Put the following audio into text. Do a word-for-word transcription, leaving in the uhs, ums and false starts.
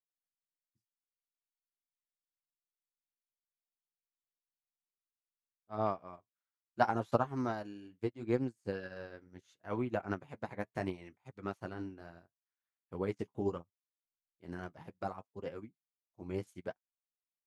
آه، آه. لأ، أنا بصراحة ما الفيديو جيمز مش أوي، لأ أنا باحب حاجات تانية، يعني باحب مثلًا آه، هواية الكورة، يعني أنا باحب ألعب كورة أوي، خماسي بقى.